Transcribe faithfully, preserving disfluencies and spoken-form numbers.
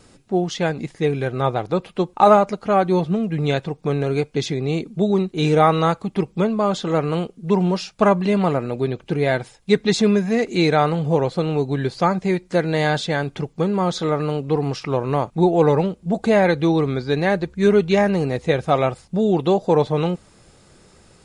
Bu şan islegleri nazarda tutup Azatlyk radiosynyň dünýä türkmenleri gepleşigini bugün Eýranyň türkmen başylarynyň durmuş problemalaryna gönükdirýäris. Gepleşigimizde Eýranyň Horasan we Gülistan tewitlerine ýaşaýan türkmen başylarynyň durmuşlaryna we olaryň bu käre döwrümizde nädip ýöredýändigine ser salarys. Bu urda Horasanyň